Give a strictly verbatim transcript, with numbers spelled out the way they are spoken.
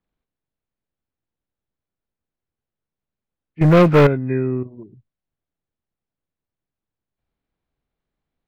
You know the new